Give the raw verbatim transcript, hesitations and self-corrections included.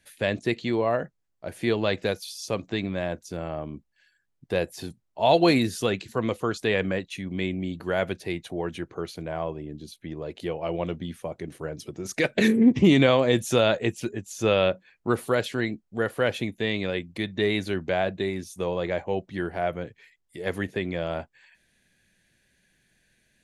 authentic you are. I feel like that's something that um, that's always, like, from the first day I met you, made me gravitate towards your personality and just be like, yo, I want to be fucking friends with this guy. You know, it's uh it's it's a refreshing refreshing thing. Like, good days or bad days though, like, I hope you're having everything uh